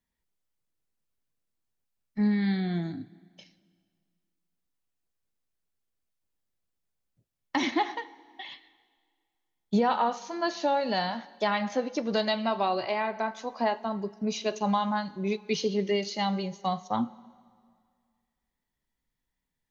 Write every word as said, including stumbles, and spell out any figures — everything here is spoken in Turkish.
Hmm. Ya aslında şöyle, yani tabii ki bu dönemime bağlı. Eğer ben çok hayattan bıkmış ve tamamen büyük bir şehirde yaşayan bir insansam,